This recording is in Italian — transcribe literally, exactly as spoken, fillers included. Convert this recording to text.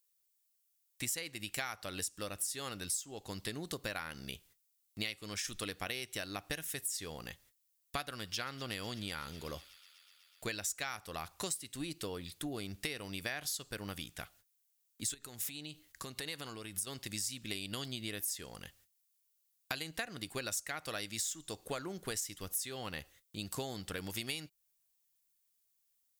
Ti sei dedicato all'esplorazione del suo contenuto per anni. Ne hai conosciuto le pareti alla perfezione, padroneggiandone ogni angolo. Quella scatola ha costituito il tuo intero universo per una vita. I suoi confini contenevano l'orizzonte visibile in ogni direzione. All'interno di quella scatola hai vissuto qualunque situazione, incontro e movimento